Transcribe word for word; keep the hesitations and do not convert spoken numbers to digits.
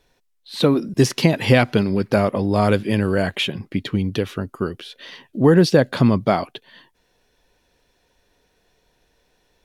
So this can't happen without a lot of interaction between different groups. Where does that come about?